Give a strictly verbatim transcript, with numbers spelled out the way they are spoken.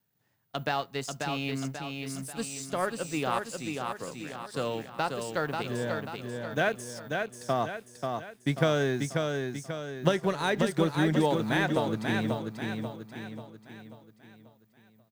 about this about team. This team. It's the start of the off-season program. So about the start of the start of the That's that's tough. That's tough because because because like when I just go through and do all the math on the team, on the team, on the team, on the team.